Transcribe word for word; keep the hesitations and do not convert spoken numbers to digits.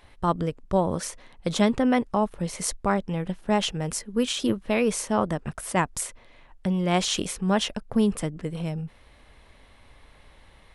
public balls, a gentleman offers his partner refreshments which she very seldom accepts, unless she is much acquainted with him.